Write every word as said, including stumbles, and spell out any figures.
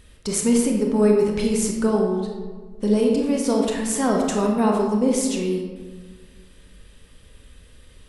Dismissing the boy with a piece of gold, the lady resolved herself to unravel the mystery.